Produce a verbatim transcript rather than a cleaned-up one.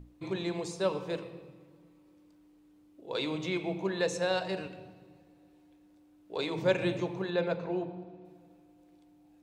كل مستغفر ويجيب كل سائر ويفرج كل مكروب.